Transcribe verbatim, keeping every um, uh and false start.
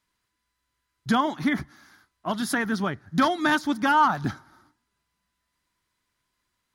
Don't, here, I'll just say it this way. Don't mess with God.